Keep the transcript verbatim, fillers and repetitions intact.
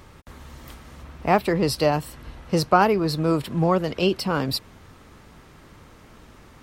After his death, his body was moved more than eight times.